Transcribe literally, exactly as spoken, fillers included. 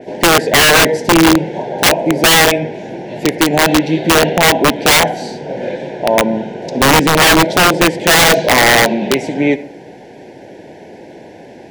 This R X T top design fifteen hundred G P M pump with calves. Um, the reason why we chose this calf, um, basically